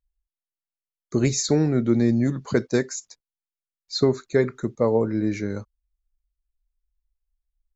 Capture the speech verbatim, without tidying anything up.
Brisson ne donnait nul prétexte, sauf quelques paroles légères.